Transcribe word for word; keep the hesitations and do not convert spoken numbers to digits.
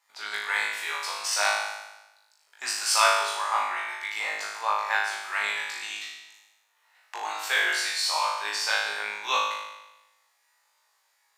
through the grain fields on the Sabbath. His disciples were hungry, and they began to pluck heads of grain and to eat. But when the Pharisees saw it, they said to him, "Look,